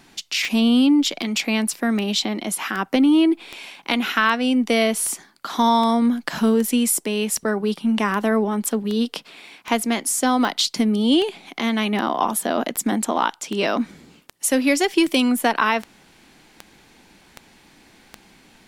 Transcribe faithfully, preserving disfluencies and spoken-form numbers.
change and transformation is happening, and having this calm, cozy space where we can gather once a week has meant so much to me, and I know also it's meant a lot to you. So here's a few things that I've